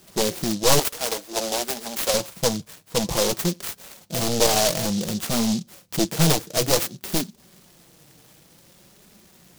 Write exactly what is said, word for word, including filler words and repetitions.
where he was kind of removing himself from, from politics and, uh, and and trying to kind of, I guess, keep